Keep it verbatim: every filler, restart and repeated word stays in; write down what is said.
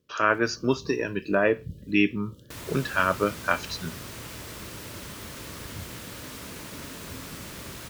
Tages musste er mit Leib, Leben und Habe haften.